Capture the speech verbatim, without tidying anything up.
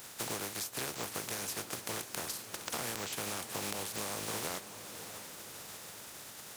го регистрират в агенцията по лекарства. Там имаше една фамозна друга